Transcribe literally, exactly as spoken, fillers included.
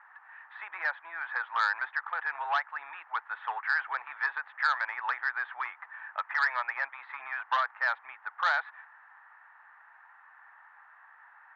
C B S News has learned Mister Clinton will likely meet with the soldiers when he visits Germany later this week. Appearing on the N B C News broadcast Meet the Press,